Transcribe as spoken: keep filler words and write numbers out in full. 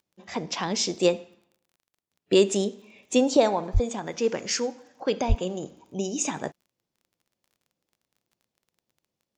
很长时间。别急，今天我们分享的这本书会带给你理想的